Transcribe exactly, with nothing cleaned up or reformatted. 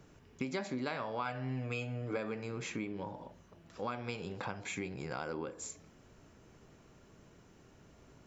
they just rely on one main revenue stream or one main income stream, in other words.